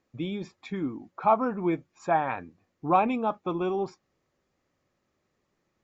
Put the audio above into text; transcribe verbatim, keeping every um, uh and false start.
these two, covered with sand, running up the little